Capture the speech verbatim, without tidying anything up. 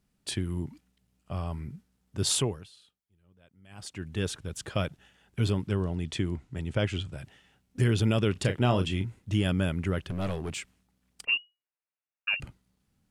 to um, the source, you know, that master disc that's cut. There's a, there were only two manufacturers of that. There's another technology, technology. D M M, direct to metal, which